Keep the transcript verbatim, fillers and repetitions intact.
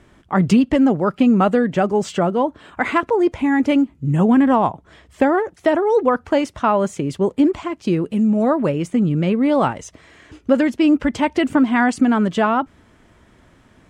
Are deep in the working mother juggle struggle? Or happily parenting no one at all? Federal workplace policies will impact you in more ways than you may realize. Whether it's being protected from harassment on the job,